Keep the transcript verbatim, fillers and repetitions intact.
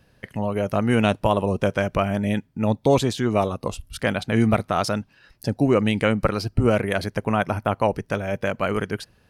teknologiaa tai myy näitä palveluita eteenpäin, niin ne on tosi syvällä tuossa skenessä. Ne ymmärtää sen, sen kuvion, minkä ympärillä se pyörii, ja sitten kun näitä lähdetään kaupittelemaan eteenpäin yrityksiä,